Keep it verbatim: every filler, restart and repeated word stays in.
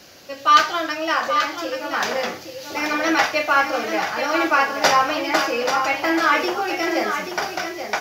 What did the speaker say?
പാത്രം ഉണ്ടെങ്കിൽ അതിലാണ് ചെയ്യുക നല്ലത്. അല്ലെങ്കിൽ നമ്മുടെ മറ്റേ പാത്രം ഇല്ല, അലോമിനിയം പാത്രത്തിലാകുമ്പോൾ ഇങ്ങനെ ചെയ്യുമ്പോൾ പെട്ടെന്ന് അടിക്കൊഴിക്കാൻ ചാൻസ്.